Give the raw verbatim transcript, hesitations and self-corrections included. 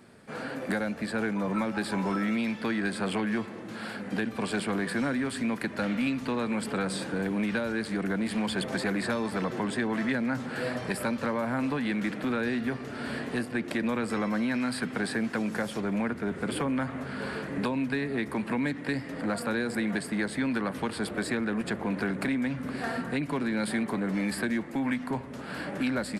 garantizar el normal desenvolvimiento y desarrollo del proceso eleccionario, sino que también todas nuestras eh, unidades y organismos especializados de la Policía Boliviana están trabajando, y en virtud de ello es de que en horas de la mañana se presenta un caso de muerte de persona donde eh, compromete las tareas de investigación de la Fuerza Especial de Lucha contra el Crimen en coordinación con el Ministerio Público y las